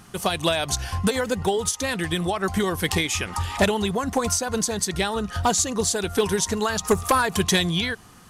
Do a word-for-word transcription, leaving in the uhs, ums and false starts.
Certified labs, they are the gold standard in water purification. At only one point seven cents a gallon, a single set of filters can last for five to ten years.